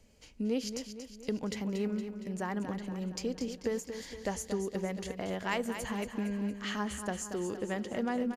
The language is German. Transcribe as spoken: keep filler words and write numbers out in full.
nicht im Unternehmen, in seinem Unternehmen tätig bist, dass du eventuell Reisezeiten hast, dass du eventuell mal